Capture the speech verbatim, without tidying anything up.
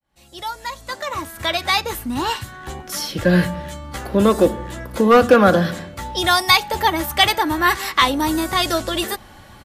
いろんな人から好かれたいですね。違う、この子小悪魔だ。いろんな人から好かれたまま曖昧な態度を取り続け